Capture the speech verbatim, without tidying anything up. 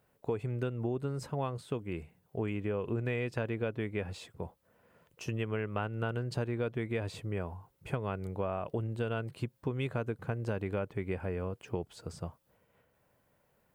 고 힘든 모든 상황 속이 오히려 은혜의 자리가 되게 하시고 주님을 만나는 자리가 되게 하시며 평안과 온전한 기쁨이 가득한 자리가 되게 하여 주옵소서.